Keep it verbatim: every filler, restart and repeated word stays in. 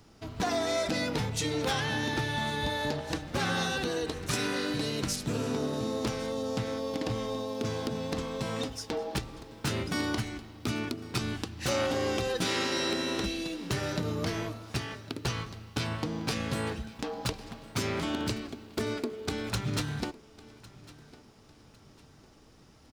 Baby, won't you ride, ride till it explodes. Heavy metal.